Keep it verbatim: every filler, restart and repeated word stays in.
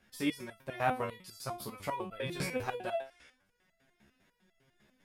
season they have run into some sort of trouble, but it's just they had that